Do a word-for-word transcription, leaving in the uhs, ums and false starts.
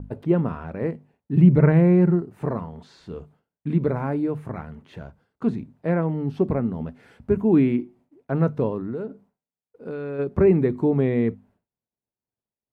a chiamare Libraire France, libraio Francia. Così, era un soprannome. Per cui Anatole eh, prende come